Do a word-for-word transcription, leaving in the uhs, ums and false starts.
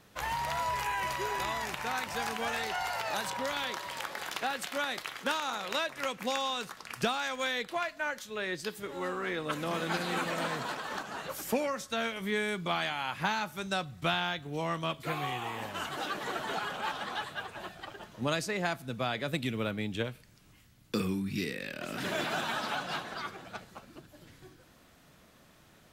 Oh, thanks, everybody. That's great. That's great. Now, let your applause die away quite naturally, as if it were real and not in any way forced out of you by a half-in-the-bag warm-up comedian. When I say half in the bag, I think you know what I mean, Jeff. Oh, yeah.